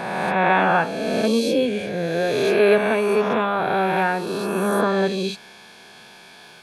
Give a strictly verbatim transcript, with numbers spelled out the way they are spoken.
Yani yapan zeka yani insanların